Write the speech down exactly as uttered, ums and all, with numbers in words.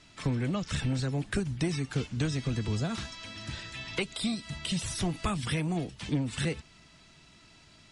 comme le nôtre, nous avons que des éco- deux écoles des beaux-arts et qui qui sont pas vraiment une vraie